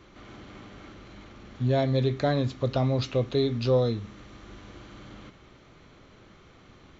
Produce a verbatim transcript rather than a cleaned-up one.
я американец потому что ты джой